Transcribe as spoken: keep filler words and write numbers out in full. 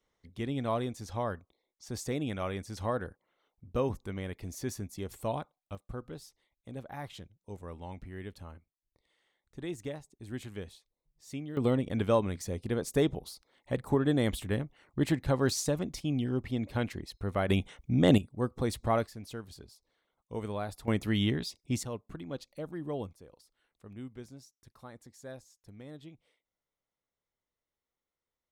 Getting an audience is hard. Sustaining an audience is harder. Both demand a consistency of thought, of purpose, and of action over a long period of time. Today's guest is Richard Vish, Senior Learning and Development Executive at Staples. Headquartered in Amsterdam, Richard covers seventeen European countries, providing many workplace products and services. Over the last twenty-three years, he's held pretty much every role in sales, from new business to client success to managing